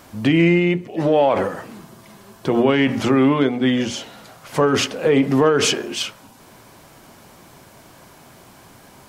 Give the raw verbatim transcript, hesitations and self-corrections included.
deep water to wade through in these first eight verses.